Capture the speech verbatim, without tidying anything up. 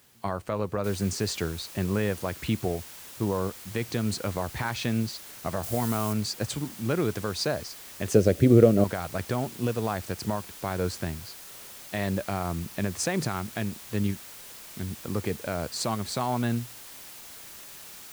our fellow brothers and sisters and live like people who are victims of our passions, of our hormones. That's literally what the verse says. It says, like, people who don't know God, like, don't live a life that's marked by those things. And um, and at the same time, and then you and look at uh, Song of Solomon,